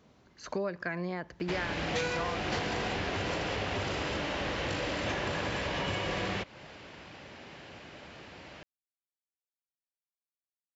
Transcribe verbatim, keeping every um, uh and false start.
Сколько нет пьяных зон.